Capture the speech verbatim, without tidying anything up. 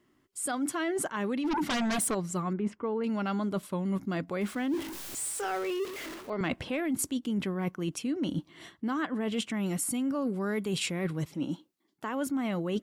Sometimes I would even find myself zombie scrolling when I'm on the phone with my boyfriend. Sorry. Or my parents speaking directly to me, not registering a single word they shared with me. That was my awakening.